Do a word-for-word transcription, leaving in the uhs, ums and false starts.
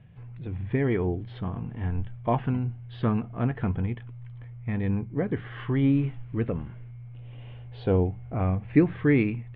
It's a very old song and often sung unaccompanied and in rather free rhythm. So uh, feel free